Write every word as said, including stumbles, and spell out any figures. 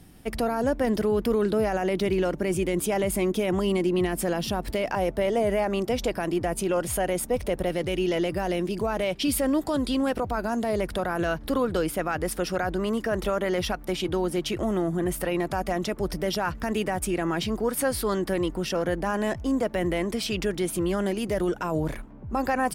Electorală pentru turul doi al alegerilor prezidențiale se încheie mâine dimineață la șapte. A E P L reamintește candidaților să respecte prevederile legale în vigoare și să nu continue propaganda electorală. Turul doi se va desfășura duminică între orele șapte și douăzeci și unu. În străinătate a început deja. Candidații rămași în cursă sunt Nicușor Dan, independent, și George Simion, liderul A U R. Banca